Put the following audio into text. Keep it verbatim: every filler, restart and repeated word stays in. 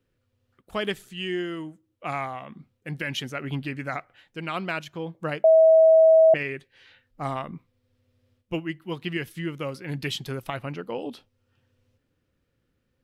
quite a few um, inventions that we can give you that they're non-magical, right? Made, um, but we will give you a few of those in addition to the five hundred gold.